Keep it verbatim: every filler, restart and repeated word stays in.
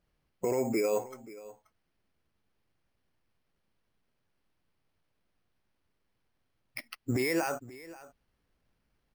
أوروبي اه. بيلعب